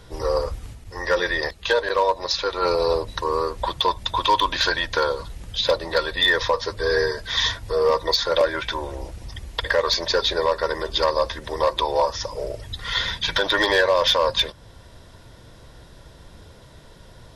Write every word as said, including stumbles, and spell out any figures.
în galerie. Chiar era o atmosferă cu, tot, cu totul diferită, cea din galerie, față de atmosfera, eu știu, pe care o simțea cineva care mergea la tribuna a doua. Sau... Și pentru mine era așa,